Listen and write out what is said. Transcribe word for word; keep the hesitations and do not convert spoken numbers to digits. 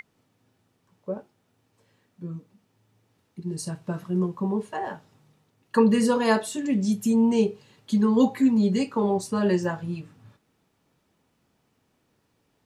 Pourquoi? Ben, ils ne savent pas vraiment comment faire. Comme des oreilles absolues, dites innées, qui n'ont aucune idée comment cela les arrive.